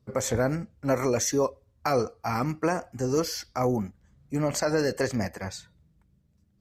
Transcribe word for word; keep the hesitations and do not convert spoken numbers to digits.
Repassaran la relació alt a ample de dos a un i una alçada de tres metres.